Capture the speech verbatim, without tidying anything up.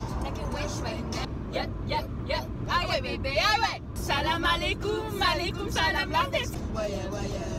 Make a wish right now. Yeah, yeah, yeah. Ah ouais, bébé, ah ouais. Salam alaikum, alaikum salam, la tête. Ouais, ouais, ouais.